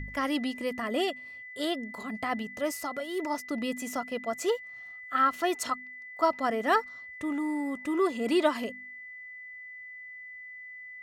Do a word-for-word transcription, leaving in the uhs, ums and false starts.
तरकारी विक्रेताले एक घन्टाभित्रै सबै वस्तु बेचिसकेपछि आफै छक्क परेर टुलुटुलु हेरिरहे।